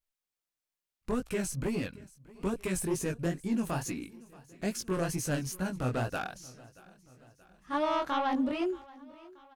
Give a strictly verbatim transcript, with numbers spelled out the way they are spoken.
Podcast Brain, podcast riset dan inovasi, eksplorasi sains tanpa batas. Halo kawan Brain,